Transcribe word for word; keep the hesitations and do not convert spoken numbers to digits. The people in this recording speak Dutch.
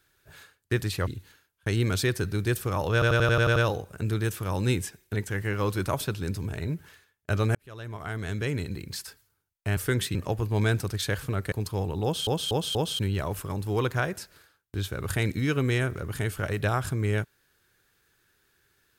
Dit is jouw... Ga hier maar zitten, doe dit vooral wel, wel, wel, wel en doe dit vooral niet. En ik trek er rood-wit afzetlint omheen. En dan heb je alleen maar armen en benen in dienst. En functie op het moment dat ik zeg van oké, okay, controle los, los, los, los. Nu jouw verantwoordelijkheid. Dus we hebben geen uren meer, we hebben geen vrije dagen meer.